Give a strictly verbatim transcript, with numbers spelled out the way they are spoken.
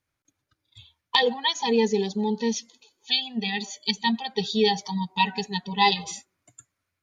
Algunas áreas de los Montes Flinders están protegidas como parques naturales.